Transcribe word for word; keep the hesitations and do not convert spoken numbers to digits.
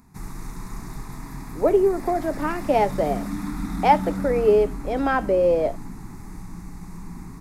Where do you record your podcast at? At the crib, in my bed.